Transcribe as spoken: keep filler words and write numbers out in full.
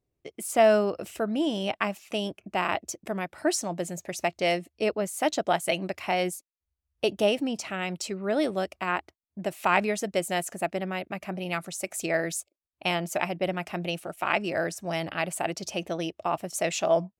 So for me, I think that from my personal business perspective, it was such a blessing because it gave me time to really look at the five years of business, because I've been in my, my company now for six years. And so I had been in my company for five years when I decided to take the leap off of social.